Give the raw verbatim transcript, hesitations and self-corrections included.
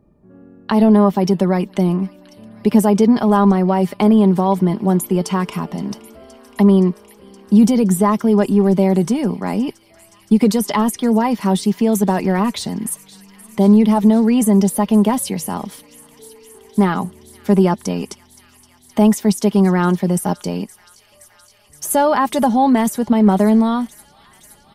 I don't know if I did the right thing, because I didn't allow my wife any involvement once the attack happened. I mean, you did exactly what you were there to do, right? You could just ask your wife how she feels about your actions. Then you'd have no reason to second-guess yourself. Now, for the update. Thanks for sticking around for this update. So, after the whole mess with my mother-in-law,